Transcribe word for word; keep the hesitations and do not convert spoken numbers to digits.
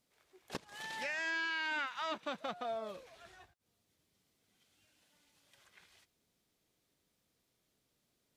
Yeah! Oh!